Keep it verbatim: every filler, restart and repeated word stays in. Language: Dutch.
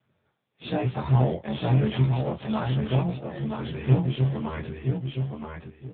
Zij verhaal en zij verhaal en zij verhaal en zij heel bijzonder maakte, heel bijzonder maakte.